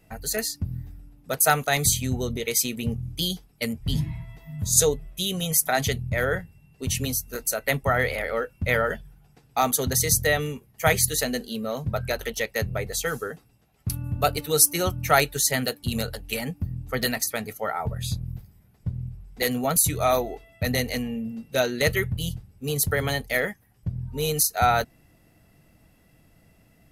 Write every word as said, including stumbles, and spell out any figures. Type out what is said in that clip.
statuses, but sometimes you will be receiving T and P. So T means transient error, which means that's a temporary error. error. Um, so the system tries to send an email but got rejected by the server, but it will still try to send that email again for the next twenty-four hours. Then once you uh and then and the letter P means permanent error, means uh